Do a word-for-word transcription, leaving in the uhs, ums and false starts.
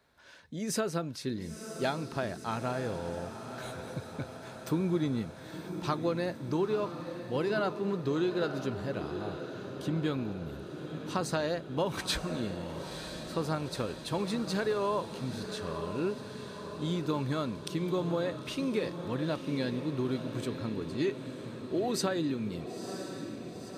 이사삼칠님 양파에 알아요. 동구리님 박원의 노력, 머리가 나쁘면 노력이라도 좀 해라. 김병국님 화사의 멍청이. 서상철 정신 차려. 김수철. 이동현 김건모의 핑계, 머리 나쁜 게 아니고 노력이 부족한 거지. 오사일육님